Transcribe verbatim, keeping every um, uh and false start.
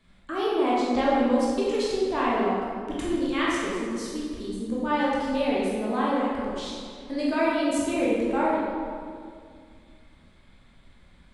I imagine that would be most interesting dialogue between the asters and the sweet peas and the wild canaries and the lilac bush and the guardian spirit of the garden.